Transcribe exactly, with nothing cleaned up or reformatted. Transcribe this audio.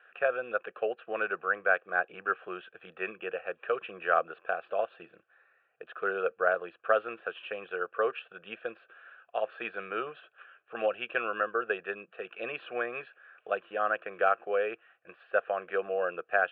Kevin, that the Colts wanted to bring back Matt Eberflus if he didn't get a head coaching job this past offseason. It's clear that Bradley's presence has changed their approach to the defense offseason moves. From what he can remember, they didn't take any swings like Yannick Ngakoue and Stephon Gilmore in the past